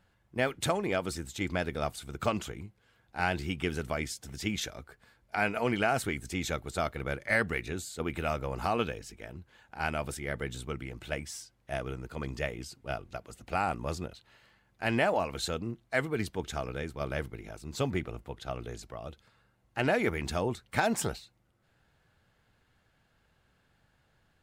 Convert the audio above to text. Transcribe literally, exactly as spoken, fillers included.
Now, Tony, obviously, the Chief Medical Officer for the country, and he gives advice to the Taoiseach. And only last week, the Taoiseach was talking about air bridges, so we could all go on holidays again. And obviously, air bridges will be in place uh, within the coming days. Well, that was the plan, wasn't it? And now, all of a sudden, everybody's booked holidays. Well, everybody hasn't. Some people have booked holidays abroad. And now you're being told, cancel it.